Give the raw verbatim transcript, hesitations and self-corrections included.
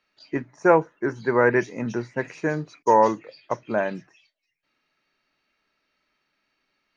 itself is divided into sections called uplands.